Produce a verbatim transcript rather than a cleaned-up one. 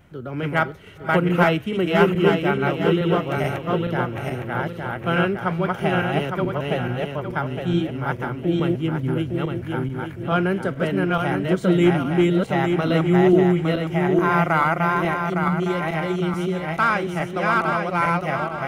ถูกต้องไหมครับคนไทยที่มาเยี่ยมเยียนกันเราก็เรียกว่าแขกเข้ากันนะครับเพราะฉะนั้นคำว่าแขกคำว่าแขกเนี่ยเป็นคำที่มาจากผู้มาเยี่ยมเยียนเหมือนกันเพราะนั้นจะเป็นแขกมุสลิมบินแขกมาลายูแขกอาหรับแขกอินเดียแขกเอเชียใต้แขกตะวันออกแขก